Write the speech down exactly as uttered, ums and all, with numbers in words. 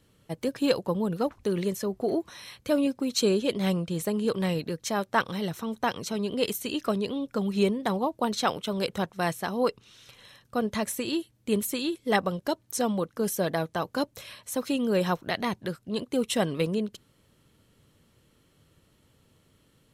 Tước hiệu có nguồn gốc từ Liên Xô cũ. Theo như quy chế hiện hành thì danh hiệu này được trao tặng hay là phong tặng cho những nghệ sĩ có những cống hiến đóng góp quan trọng cho nghệ thuật và xã hội. Còn thạc sĩ, tiến sĩ là bằng cấp do một cơ sở đào tạo cấp sau khi người học đã đạt được những tiêu chuẩn về nghiên cứu